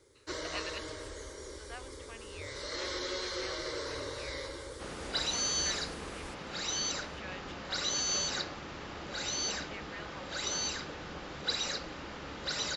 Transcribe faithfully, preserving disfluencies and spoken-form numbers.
evidence. So that was twenty years.